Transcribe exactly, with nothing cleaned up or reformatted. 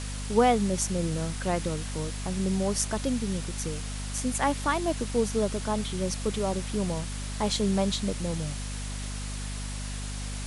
"Well, Miss Milner," cried Dorlefort, and in the most cutting thing he could say, "since I find my proposal of the country has put you out of humour, I shall mention it no more."